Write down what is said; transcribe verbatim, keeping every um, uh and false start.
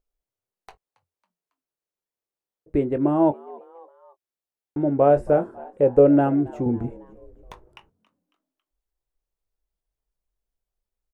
Pinje maoko Mombasa e dho nam chumbi